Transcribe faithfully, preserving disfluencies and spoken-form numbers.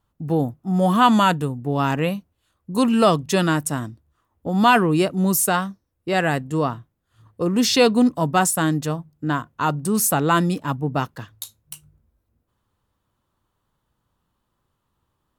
bụ Muhammadu Buhari, Goodluck Jonathan, Umaru Musa Yar'Adua, Olusegun Obasanjo na Abdulsalami Abubakar.